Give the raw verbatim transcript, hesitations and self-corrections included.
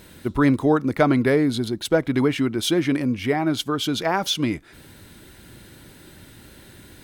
The Supreme Court in the coming days is expected to issue a decision in Janus versus AFSCME.